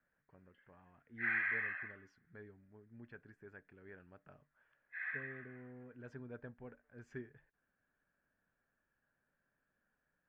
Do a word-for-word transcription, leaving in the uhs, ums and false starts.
cuando actuaba. Y bueno, al final es, me dio mu- mucha tristeza que lo hubieran matado. Pero la segunda temporada, sí,